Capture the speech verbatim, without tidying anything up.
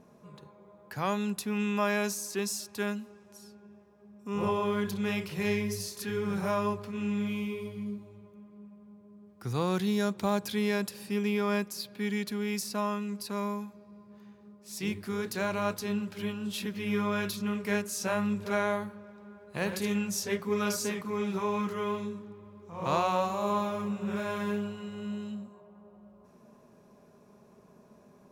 Come to my assistance. Lord, make haste to help me. Gloria Patri et Filio et Spiritui Sancto, sicut erat in principio et nunc et semper, et in saecula saeculorum. Amen.